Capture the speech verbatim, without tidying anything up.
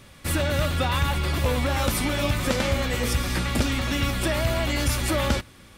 Survive or else we'll vanish, completely vanish from